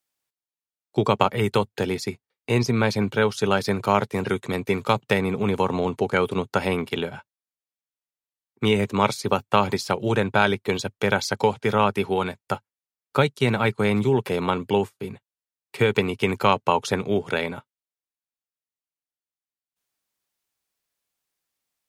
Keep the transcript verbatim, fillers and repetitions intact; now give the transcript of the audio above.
Kukapa ei tottelisi ensimmäisen preussilaisen kaartinrykmentin kapteenin univormuun pukeutunutta henkilöä. Miehet marssivat tahdissa uuden päällikkönsä perässä kohti raatihuonetta, kaikkien aikojen julkeimman bluffin, Köpenikin kaappauksen uhreina.